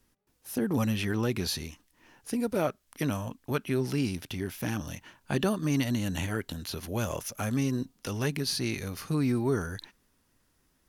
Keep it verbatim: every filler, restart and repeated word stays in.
Third one is your legacy. Think about, you know, what you'll leave to your family. I don't mean any inheritance of wealth. I mean the legacy of who you were